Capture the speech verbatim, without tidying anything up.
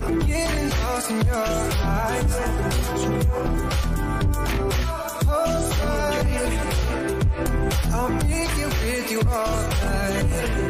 I'm getting lost in your eyes. Hold tight, I'll be here with you all night.